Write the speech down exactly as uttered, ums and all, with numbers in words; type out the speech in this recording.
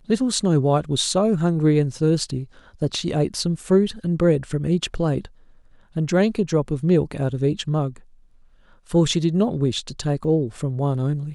Little Snow White was so hungry and thirsty that she ate some fruit and bread from each plate, and drank a drop of milk out of each mug, for she did not wish to take all from one only.